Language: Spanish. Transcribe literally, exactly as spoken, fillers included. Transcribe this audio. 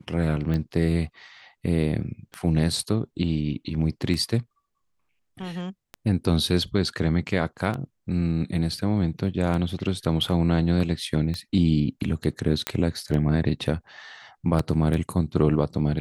realmente eh, funesto y, y muy triste. Ujú. Entonces, pues créeme que acá, mm, en este momento, ya nosotros estamos a un año de elecciones y, y lo que creo es que la extrema derecha va a tomar el control, va a tomar